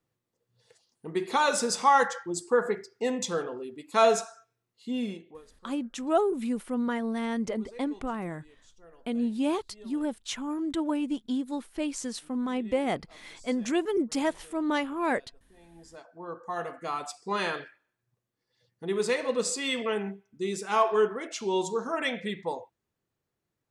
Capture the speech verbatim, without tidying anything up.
And because his heart was perfect internally, because he was... I drove you from my land and empire, and yet you have charmed away the evil faces from my bed and driven death from my heart. Things that were part of God's plan. And he was able to see when these outward rituals were hurting people.